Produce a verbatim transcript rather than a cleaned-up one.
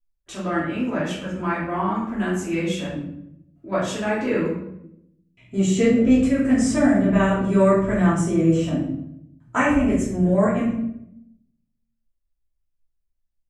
to learn English with my wrong pronunciation. What should I do? You shouldn't be too concerned about your pronunciation. I think it's more important